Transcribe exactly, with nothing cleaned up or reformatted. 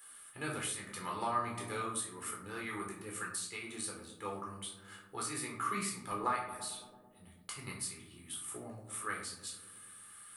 Another symptom alarming to those who were familiar with the different stages of his doldrums was his increasing politeness and a tendency to use formal phrases.